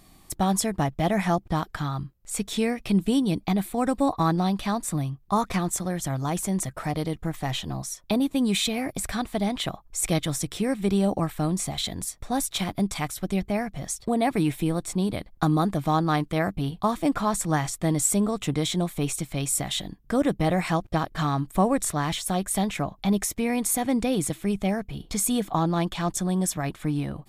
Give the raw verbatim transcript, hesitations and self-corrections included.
Sponsored by BetterHelp dot com. Secure, convenient, and affordable online counseling. All counselors are licensed, accredited professionals. Anything you share is confidential. Schedule secure video or phone sessions, plus chat and text with your therapist whenever you feel it's needed. A month of online therapy often costs less than a single traditional face-to-face session. Go to BetterHelp.com forward slash Psych Central and experience seven days of free therapy to see if online counseling is right for you.